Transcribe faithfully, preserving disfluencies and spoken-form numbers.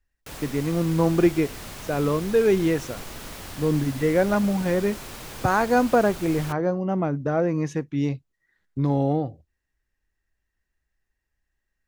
que tienen un nombre que salón de belleza, donde llegan las mujeres, pagan para que les hagan una maldad en ese pie. No,